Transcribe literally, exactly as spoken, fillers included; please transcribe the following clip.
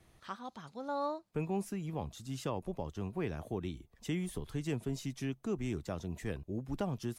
好好把握喽。本公司以往之绩效不保证未来获利，且与所推荐分析之个别有价证券无不当之